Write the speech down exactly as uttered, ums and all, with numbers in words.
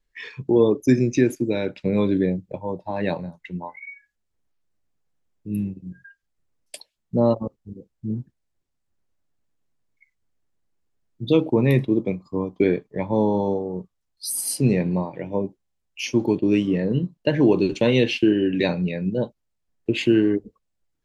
我最近借宿在朋友这边，然后他养了两只猫。嗯，那嗯，我在国内读的本科，对，然后四年嘛，然后出国读的研，但是我的专业是两年的，就是